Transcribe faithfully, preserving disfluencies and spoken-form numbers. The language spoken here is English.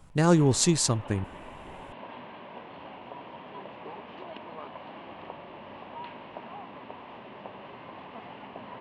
Now you will see something.